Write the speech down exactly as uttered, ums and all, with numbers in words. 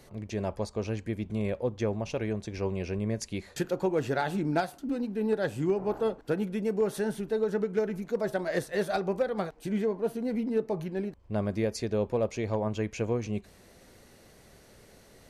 gdzie na płaskorzeźbie widnieje oddział maszerujących żołnierzy niemieckich. Czy to kogoś razi? Nas to nigdy nie raziło, bo to, to nigdy nie było sensu tego, żeby gloryfikować tam S S albo Wehrmacht. Ci ludzie po prostu niewinnie poginęli. Na mediację do Opola przyjechał Andrzej Przewoźnik.